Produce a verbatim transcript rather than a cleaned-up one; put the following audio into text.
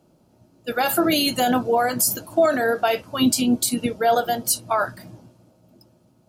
The referee then awards the corner by pointing to the relevant arc.